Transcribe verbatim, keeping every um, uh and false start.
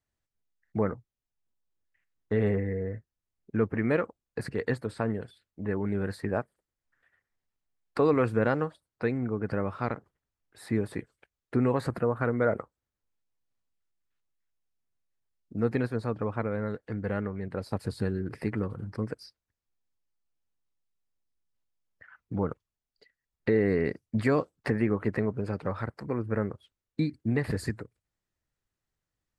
Bueno, eh, lo primero es que estos años de universidad, todos los veranos tengo que trabajar sí o sí. ¿Tú no vas a trabajar en verano? ¿No tienes pensado trabajar en, en verano mientras haces el ciclo, entonces? Bueno, eh, yo te digo que tengo pensado trabajar todos los veranos y necesito